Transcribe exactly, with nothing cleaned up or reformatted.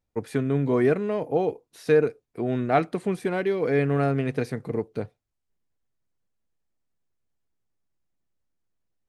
corrupción de un gobierno o ser un alto funcionario en una administración corrupta.